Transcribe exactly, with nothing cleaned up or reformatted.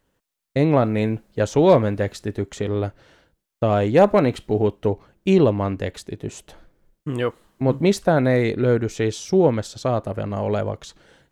englannin ja suomen tekstityksillä tai japaniksi puhuttu ilman tekstitystä. Joo. Mutta mistään ei löydy siis Suomessa saatavana olevaksi